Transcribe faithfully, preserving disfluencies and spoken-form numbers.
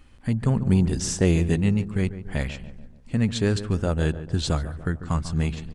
I don't mean to say that any great passion can exist without a desire for consummation.